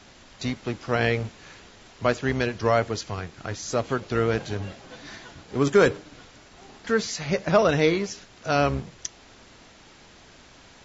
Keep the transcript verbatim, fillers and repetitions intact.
deeply praying. My three-minute drive was fine. I suffered through it, and it was good. Actress Helen Hayes, um,